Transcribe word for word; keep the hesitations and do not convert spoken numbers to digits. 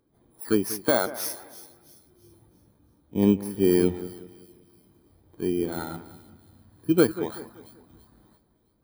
three steps into the uh, two by four.